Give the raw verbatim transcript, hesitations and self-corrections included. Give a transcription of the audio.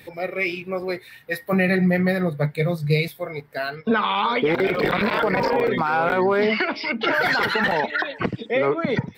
como es reírnos, güey, es poner el meme de los vaqueros gays fornicando. No, ya, no, no con esa mamada, güey. Es como... Eh, güey,